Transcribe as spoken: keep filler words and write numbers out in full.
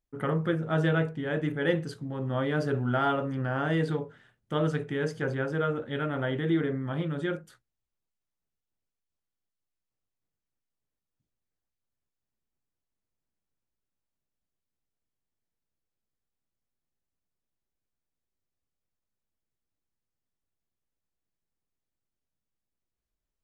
tocaron pues hacer actividades diferentes, como no había celular ni nada de eso, todas las actividades que hacías eran, eran al aire libre, me imagino, ¿cierto?